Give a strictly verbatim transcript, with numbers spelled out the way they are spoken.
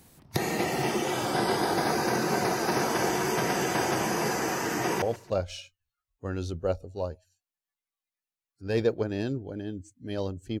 All flesh, wherein is the breath of life. And they that went in, went in male and female.